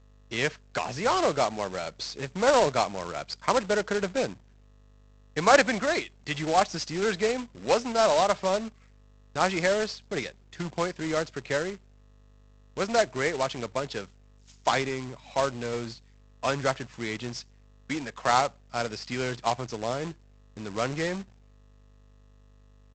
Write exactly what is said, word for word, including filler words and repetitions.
if Gaziano got more reps, if Merrill got more reps, how much better could it have been? It might have been great. Did you watch the Steelers game? Wasn't that a lot of fun? Najee Harris, what do you get, two point three yards per carry? Wasn't that great watching a bunch of fighting, hard-nosed, undrafted free agents beating the crap out of the Steelers' offensive line in the run game?